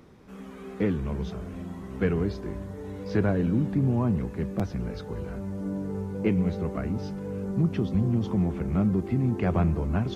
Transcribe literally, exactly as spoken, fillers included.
Él no lo sabe, pero este será el último año que pase en la escuela. En nuestro país, muchos niños como Fernando tienen que abandonar su